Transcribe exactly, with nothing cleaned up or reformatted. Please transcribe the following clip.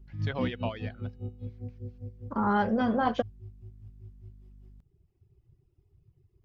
最后也保研了。啊，那那这。